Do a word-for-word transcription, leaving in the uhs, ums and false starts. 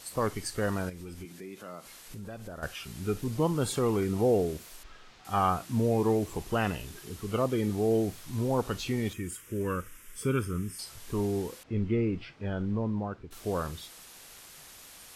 start experimenting with big data in that direction. That would not necessarily involve uh, more role for planning. It would rather involve more opportunities for citizens to engage in non-market forums.